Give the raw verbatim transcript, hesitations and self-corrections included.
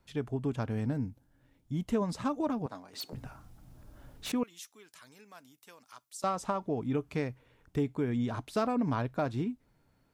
실의 보도 자료에는 이태원 사고라고 나와 있습니다. 시월 이십구일 당일만 이태원 압사 사고 이렇게 돼 있고요. 이 압사라는 말까지